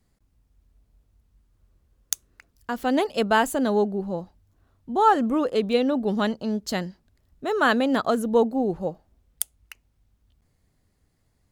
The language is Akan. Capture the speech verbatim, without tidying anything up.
Afanan ebaasa na wogu hɔ. Bɔɔl bere ebien no gu hɔn nkyɛn. Me maame na ɔdze boguu hɔ.